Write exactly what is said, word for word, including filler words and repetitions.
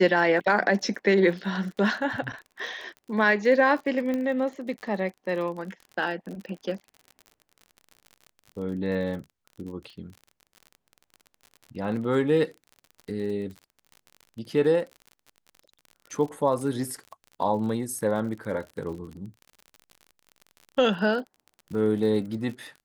Maceraya ben açık değilim fazla. Macera filminde nasıl bir karakter olmak isterdin peki? Böyle dur bakayım. Yani böyle e, bir kere çok fazla risk almayı seven bir karakter olurdum. Hı hı. Böyle gidip